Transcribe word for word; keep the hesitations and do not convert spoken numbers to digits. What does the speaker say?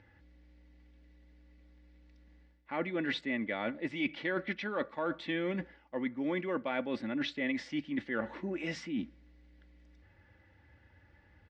How do you understand God? Is he a caricature, a cartoon? Are we going to our Bibles and understanding, seeking to figure out who is he?